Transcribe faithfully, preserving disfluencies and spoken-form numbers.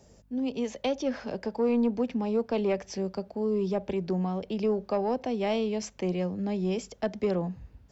Ну, из этих какую-нибудь мою коллекцию, какую я придумал, или у кого-то я ее стырил, но есть, отберу.